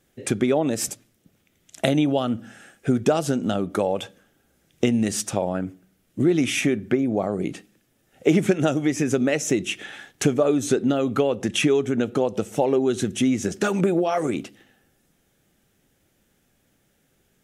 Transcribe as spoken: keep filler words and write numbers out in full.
To be honest, anyone who doesn't know God in this time really should be worried. Even though this is a message to those that know God, the children of God, the followers of Jesus, don't be worried.